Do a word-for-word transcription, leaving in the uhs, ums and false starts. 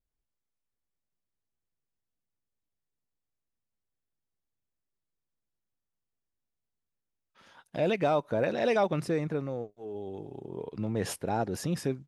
É legal, cara. É é legal quando você entra no, no mestrado, assim, você